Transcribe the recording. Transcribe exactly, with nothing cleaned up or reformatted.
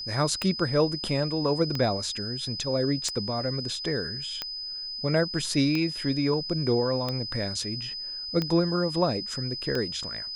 The housekeeper held the candle over the balusters until I reached the bottom of the stairs, when I perceived through the open door along the passage a glimmer of light from the carriage lamp.